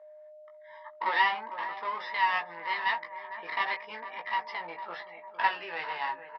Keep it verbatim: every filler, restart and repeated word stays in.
Orain, autobusean denak ikarrekin ekartzen dituzte, aldi berean.